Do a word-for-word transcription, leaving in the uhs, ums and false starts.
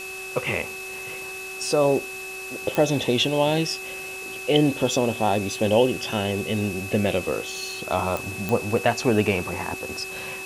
Okay, so presentation-wise, in Persona five, you spend all your time in the metaverse. Uh, what, what, that's where the gameplay happens.